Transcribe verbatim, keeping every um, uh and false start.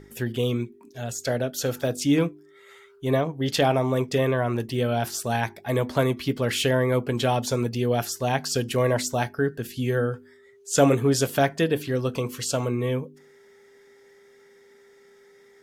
three game uh, startup. So if that's you, you know, reach out on LinkedIn or on the D O F Slack. I know plenty of people are sharing open jobs on the D O F Slack. So join our Slack group if you're someone who's affected, if you're looking for someone new.